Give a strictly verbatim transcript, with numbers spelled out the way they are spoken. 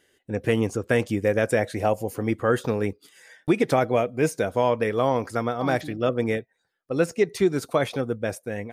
an opinion. So thank you. That that's actually helpful for me personally. We could talk about this stuff all day long because I'm I'm actually loving it. But let's get to this question of the best thing.